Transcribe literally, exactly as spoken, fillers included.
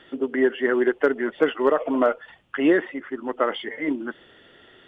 المندوبيه الجهويه للتربيه والسجل ورقم قياسي في المترشحين